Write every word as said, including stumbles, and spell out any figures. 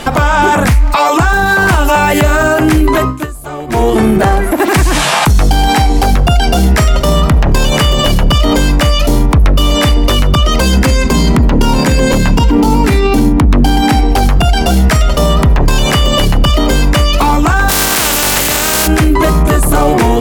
Бар алағайын бітті сау болыңдар.